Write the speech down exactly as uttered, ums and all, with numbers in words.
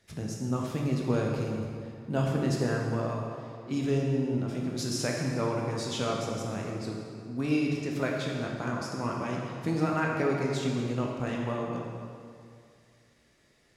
There's nothing is working, nothing is going well. Even, I think it was the second goal against the Sharks last night, it was a weird deflection that bounced the right way. Things like that go against you when you're not playing well.